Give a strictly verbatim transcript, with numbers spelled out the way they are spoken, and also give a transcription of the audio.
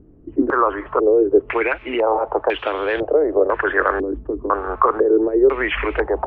Siempre lo has visto, ¿no?, desde fuera, y ahora toca estar dentro y bueno, pues llevando esto con, con el mayor disfrute que